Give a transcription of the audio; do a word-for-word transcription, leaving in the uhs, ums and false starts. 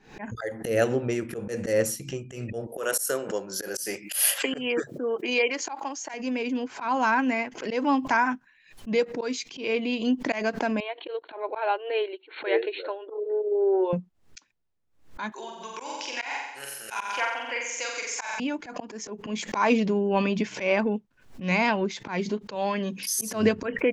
Martelo meio que obedece quem tem bom coração, vamos dizer assim. Isso, e ele só consegue mesmo falar, né, levantar, depois que ele entrega também aquilo que estava guardado nele, que foi a questão do... A, do Brook, né? O que aconteceu, que ele sabia o que aconteceu com os pais do Homem de Ferro, né? Os pais do Tony. Sim. Então, depois que ele